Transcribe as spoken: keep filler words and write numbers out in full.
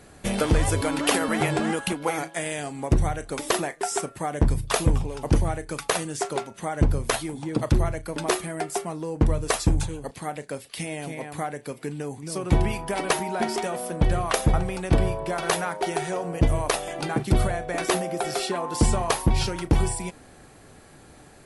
The laser gun carrying the Milky Way. I am a product of flex, a product of clue, a product of Interscope, a product of you, a product of my parents, my little brothers too, a product of Cam, a product of G N U. So the beat gotta be like Stealth and Dark. I mean the beat gotta knock your helmet off, knock you crab ass niggas to shell the soft, show you pussy.